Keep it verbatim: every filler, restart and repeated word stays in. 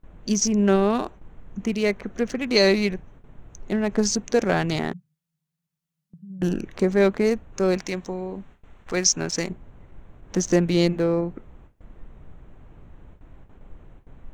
Y si no, diría que preferiría vivir en una casa subterránea. L- Qué feo que todo el tiempo, pues no sé, te estén viendo.